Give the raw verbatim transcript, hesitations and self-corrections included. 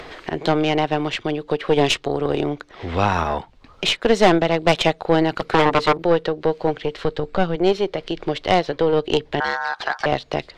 nem tudom mi a neve most mondjuk, hogy hogyan spóroljunk. Wow! És akkor az emberek becsekkolnak a különböző boltokból konkrét fotókkal, hogy nézzétek, itt most ez a dolog éppen gyertek.